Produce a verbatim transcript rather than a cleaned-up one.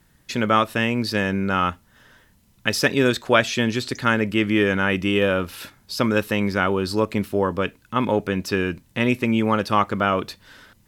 about things, and uh, I sent you those questions just to kind of give you an idea of some of the things I was looking for, but I'm open to anything you want to talk about.